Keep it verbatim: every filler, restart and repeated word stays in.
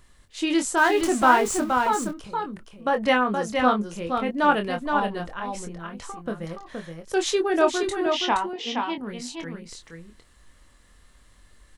She decided, she decided to buy some, to buy plum, some cake, plum cake, but Downs' plum cake plum had not enough, not enough icing on top of it, of it, so she went so over she to went a shop in Henry Street.